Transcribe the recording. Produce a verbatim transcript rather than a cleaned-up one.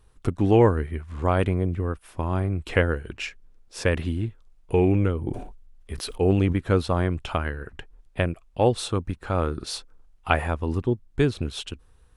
the glory of riding in your fine carriage," said he. "Oh no, it's only because I am tired, and also because I have a little business to do."